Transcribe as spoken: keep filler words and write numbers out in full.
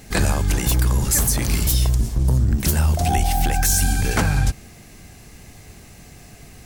Unglaublich großzügig. Unglaublich flexibel.